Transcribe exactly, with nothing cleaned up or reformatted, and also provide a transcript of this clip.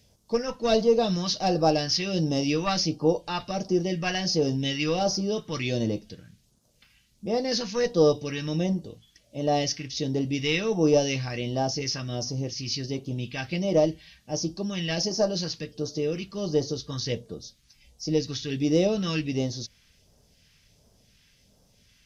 Con lo cual llegamos al balanceo en medio básico a partir del balanceo en medio ácido por ion-electrón. Bien, eso fue todo por el momento. En la descripción del video voy a dejar enlaces a más ejercicios de química general, así como enlaces a los aspectos teóricos de estos conceptos. Si les gustó el video, no olviden suscribirse.